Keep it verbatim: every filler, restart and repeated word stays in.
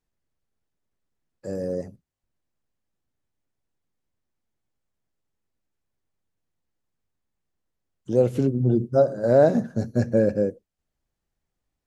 É, ele era filho do militar? É?